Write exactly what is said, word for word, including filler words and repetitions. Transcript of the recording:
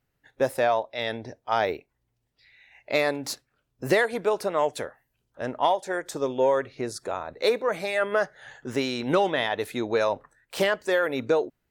Bethel and Ai. And there he built an altar, an altar to the Lord his God. Abraham, the nomad, if you will, camped there, and he built